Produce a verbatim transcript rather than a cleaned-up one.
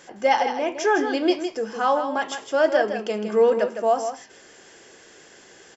There are natural limits to how much further we can grow the force